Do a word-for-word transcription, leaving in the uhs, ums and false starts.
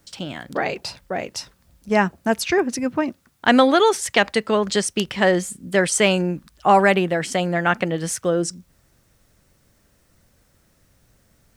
hand. Right, right. Yeah, that's true. That's a good point. I'm a little skeptical just because they're saying already they're saying they're not going to disclose